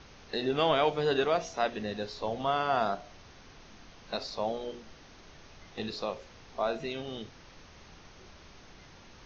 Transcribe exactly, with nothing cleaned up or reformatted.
Ele não é o verdadeiro wasabi, né? Ele é só uma... É só um... Eles só fazem um...